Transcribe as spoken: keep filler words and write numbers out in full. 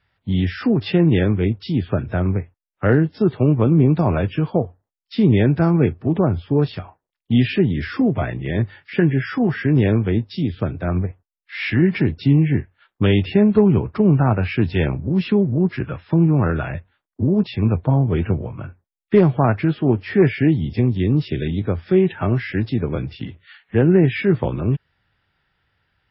以数千年为计算单位，而自从文明到来之后，纪年单位不断缩小，已是以数百年甚至数十年为计算单位。时至今日，每天都有重大的事件无休无止的蜂拥而来，无情的包围着我们。变化之速确实已经引起了一个非常实际的问题：人类是否能